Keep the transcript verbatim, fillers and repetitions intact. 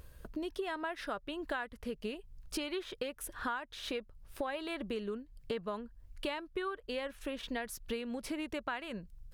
আপনি কি আমার শপিং কার্ট থেকে cherish x heart shape ফয়েলের balloon এবং ক্যাম্পিউর এয়ার ফ্রেশনার স্প্রে মুছে দিতে পারেন?